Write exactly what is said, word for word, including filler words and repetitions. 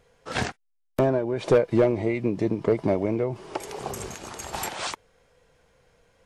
Man, I wish that young Hayden didn't break my window.